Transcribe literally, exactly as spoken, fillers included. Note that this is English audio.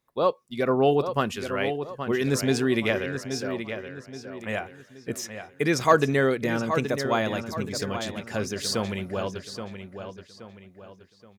well, you got to roll with well, the punches, right? With the punches, We're in this right? misery together. We're in this misery so, together. In this misery yeah, together. it's it is hard to narrow it down. I think that's why I like this movie so much, is because there's so many well, there's so many well, there's so many well, there's so many.